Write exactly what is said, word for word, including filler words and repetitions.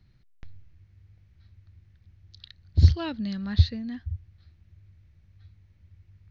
славная машина